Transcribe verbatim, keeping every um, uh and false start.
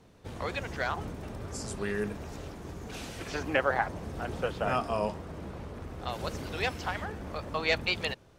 Are we gonna drown? This is weird. This has never happened. I'm so sorry. Uh oh. Oh, what's? Do we have a timer? Oh, we have eight minutes.